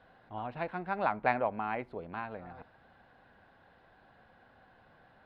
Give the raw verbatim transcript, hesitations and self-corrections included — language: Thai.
อ๋อใช่ข้างๆหลังแปลงดอกไม้สวยมากเลยนะครับ